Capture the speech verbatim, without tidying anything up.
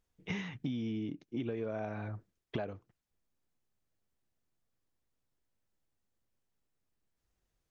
y, y lo iba, claro.